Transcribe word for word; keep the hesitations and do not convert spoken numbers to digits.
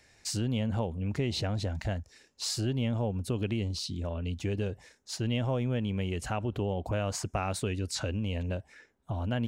十年后你们可以想想看，十年后我们做个练习哦，你觉得十年后因为你们也差不多、哦、快要十八岁就成年了哦，那你